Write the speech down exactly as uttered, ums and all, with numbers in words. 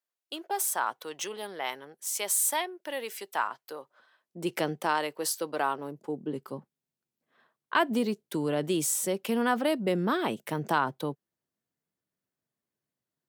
In passato Julian Lennon si è sempre rifiutato di cantare questo brano in pubblico. Addirittura disse che non avrebbe mai cantato